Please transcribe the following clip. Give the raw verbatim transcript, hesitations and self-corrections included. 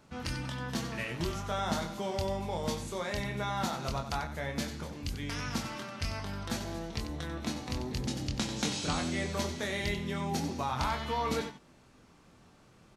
Le gusta cómo suena la bataca en el country. Su traje norteño baja con el